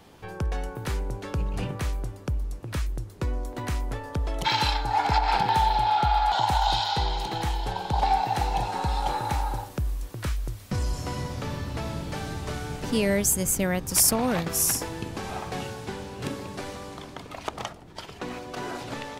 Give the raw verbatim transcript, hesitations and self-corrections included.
Here's the Ceratosaurus.